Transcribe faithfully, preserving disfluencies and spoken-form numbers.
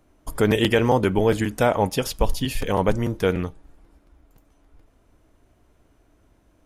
connaît également de bons résultats en tir sportif et en badminton.